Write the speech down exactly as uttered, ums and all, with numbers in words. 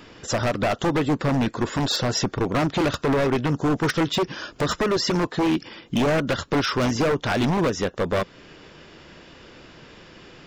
سهار د اته بجو په میکروفون ساسي پروګرام کې خپل اوریدونکو پوښتل چې په خپل سیمو کې یا د خپل ښوونځي او تعلیمي وضعیت په باب